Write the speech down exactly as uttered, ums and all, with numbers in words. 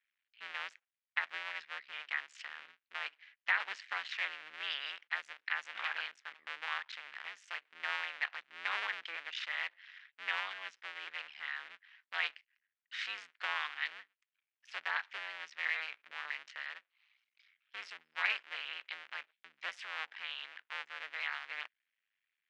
He knows everyone is working against him. Like, that was frustrating me as a, as an audience member watching this, like, knowing that, like, no one gave a shit, no one was believing him, like, she's gone, so that feeling was very warranted. He's rightly in, like, visceral pain over the reality